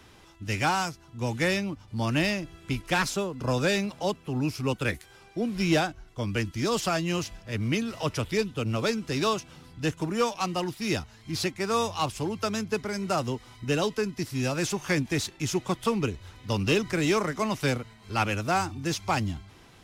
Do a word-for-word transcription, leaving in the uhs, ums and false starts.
Degas, Gauguin, Monet, Picasso, Rodin o Toulouse-Lautrec. Un día, con veintidós años, en mil ochocientos noventa y dos, descubrió Andalucía y se quedó absolutamente prendado de la autenticidad de sus gentes y sus costumbres, donde él creyó reconocer la verdad de España.